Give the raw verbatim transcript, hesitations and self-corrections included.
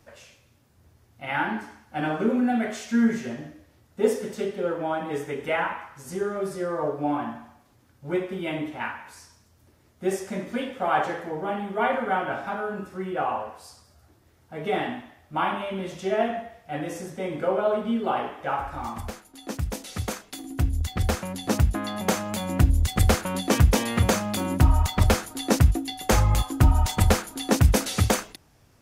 And an aluminum extrusion, this particular one is the gap zero zero one with the end caps. This complete project will run you right around one hundred three dollars. Again, my name is Jed, and this has been Go L E D Light dot com.